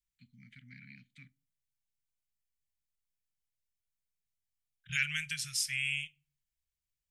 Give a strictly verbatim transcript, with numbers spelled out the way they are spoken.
o como enfermero y doctor. Realmente es así.